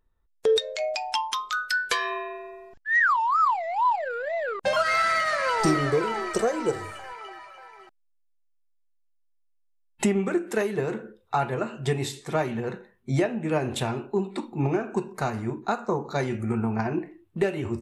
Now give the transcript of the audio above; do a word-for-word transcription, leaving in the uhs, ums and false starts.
Timber Trailer. Timber trailer adalah jenis trailer yang dirancang untuk mengangkut kayu atau kayu gelondongan dari hutan